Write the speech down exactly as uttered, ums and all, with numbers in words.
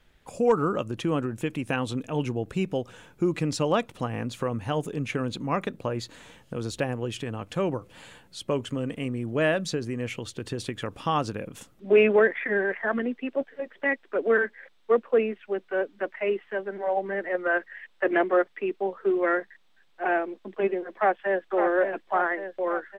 quarter of the two hundred fifty thousand eligible people who can select plans from Health Insurance Marketplace that was established in October. Spokesman Amy Webb says the initial statistics are positive. We weren't sure how many people to expect, but we're we're pleased with the, the pace of enrollment and the, the number of people who are um, completing the process or applying for